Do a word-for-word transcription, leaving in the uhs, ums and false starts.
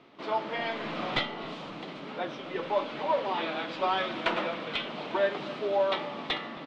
Cell pan, that should be above your line next time, ready for